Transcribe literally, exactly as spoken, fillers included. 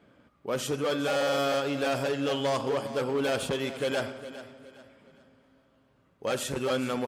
وأشهد أن لا إله إلا الله وحده لا شريك له، وأشهد أن